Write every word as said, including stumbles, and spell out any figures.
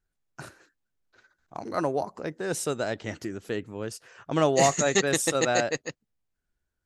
I'm going to walk like this so that I can't do the fake voice. I'm going to walk like this so that